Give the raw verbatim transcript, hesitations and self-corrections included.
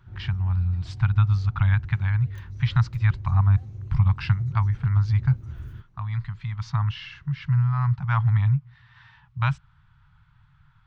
والاسترداد الذكريات كده يعني. مفيش ناس كتير عملت برودكشن قوي في المزيكا، او يمكن فيه بس انا مش مش من اللي انا متابعهم يعني. بس